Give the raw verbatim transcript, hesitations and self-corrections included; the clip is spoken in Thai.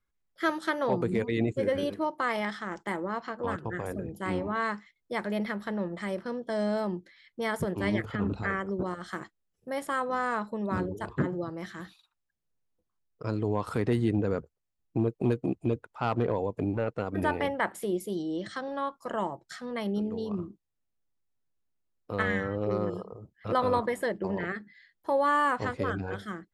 ทำขนมพวกเบเกอรี่นี่คือเบเกอรี่ทั่วไปอะค่ะแต่ว่าพักหลังอ๋อทั่วไปอะสนใจเลยอืมว่าอยากเรียนทำขนมไทยเพิ่มเติมเมียสนใจอืมอยากทำขนมไทยอาลัวค่ะไม่ทราบว่าคุณวารู้จักอาลัวอาลัวไหมคะอาลัวเคยได้ยินแต่แบบนึกนึกนึกภาพไม่ออกว่าเป็นหน้าตาเป็นยังไงมันจะเป็นแบบสีสีข้างนอกกรอบข้างในนอาลัิ่วมอ่ๆอาลัวาลองอ่าอ่าลองไปเสิร์ชอ๋อดูนะเพราะว่าโอเคพักหลังได้อะค่ะ